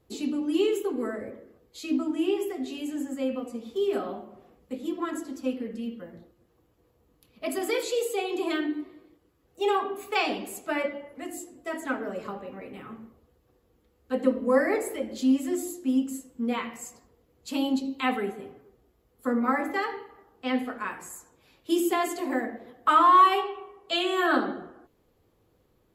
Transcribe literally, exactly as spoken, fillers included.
She believes the word. She believes that Jesus is able to heal, but he wants to take her deeper. It's as if she's saying to him, you know, thanks, but that's, that's not really helping right now. But the words that Jesus speaks next change everything for Martha and for us. He says to her, I am